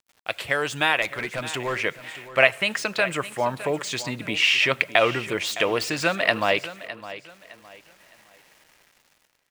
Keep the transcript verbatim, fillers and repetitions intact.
a charismatic when it comes to worship. But I think sometimes Reformed folks just need to be shook out of their stoicism and like